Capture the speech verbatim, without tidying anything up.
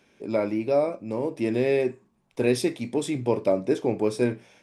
la liga, ¿no? Tiene tres equipos importantes, como puede ser